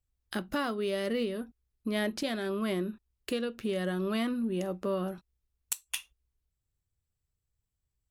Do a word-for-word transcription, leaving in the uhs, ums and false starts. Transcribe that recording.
apar wiye aryo nyang tyene angwen kelo pyera angwen wiye aboro.